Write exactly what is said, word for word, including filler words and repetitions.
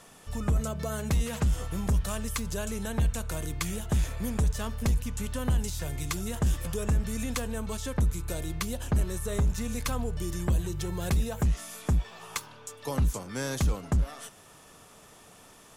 kulwa na bandia mbwa kali sijali nani atakaribia mimi ndo champ nikipita na nishangilia vidole mbili ndani ya mbosho tukikaribia neleza injili kama ubiri wale Jo Maria confirmation